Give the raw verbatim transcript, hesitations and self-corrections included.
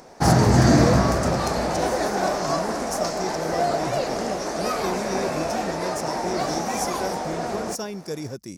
Sign કરી હતી.